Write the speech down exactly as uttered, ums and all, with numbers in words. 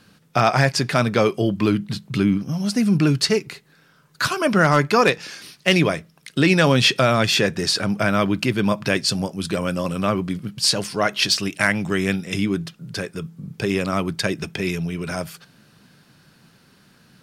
Uh, I had to kind of go all blue, blue. It wasn't even blue tick. I can't remember how I got it. Anyway, Lino and I shared this, and, and I would give him updates on what was going on, and I would be self-righteously angry, and he would take the P, and I would take the P, and we would have